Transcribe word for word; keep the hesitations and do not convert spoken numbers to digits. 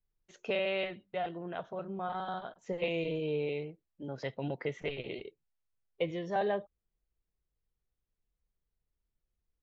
es que de alguna forma se, no sé, como que se, ellos hablan